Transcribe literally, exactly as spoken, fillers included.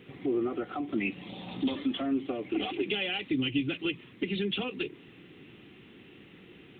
with another company, both in terms of the, the guy acting like he's not, like because in total.